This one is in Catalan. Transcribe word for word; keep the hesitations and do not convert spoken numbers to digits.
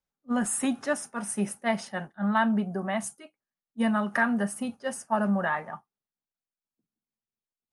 Les sitges persisteixen en l'àmbit domèstic i en el camp de sitges fora muralla.